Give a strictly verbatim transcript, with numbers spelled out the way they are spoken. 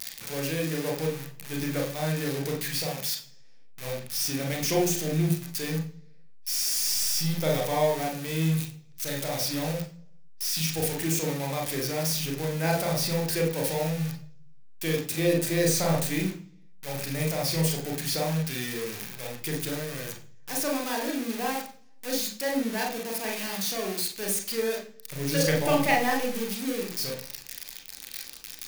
projet, il n'y aura pas de développement, il n'y aura pas de puissance. Donc, c'est la même chose pour nous. T'sais. Si par rapport à mes intentions, si je ne suis pas focus sur le moment présent, si je n'ai pas une attention très profonde, très, très, très centrée, donc l'intention ne sera pas puissante, et euh, donc quelqu'un... Euh... À ce moment-là, l'univers, moi je dis que l'univers ne peut pas faire grand-chose, parce que le, ton canal est dévié. C'est ça.